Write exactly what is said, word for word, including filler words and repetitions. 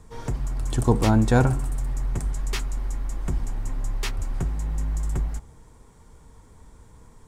cukup lancar.